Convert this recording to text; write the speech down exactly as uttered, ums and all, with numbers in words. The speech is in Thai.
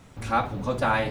ครับผมเข้าใจ